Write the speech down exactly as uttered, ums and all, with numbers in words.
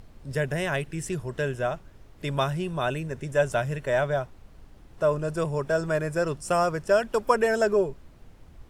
जॾहिं I T C hotel जा टिमाही माली नतीजा ज़ाहिरु कया विया, त उन जो होटल मैनेजर उत्साह विचां टुप ॾियण लॻो।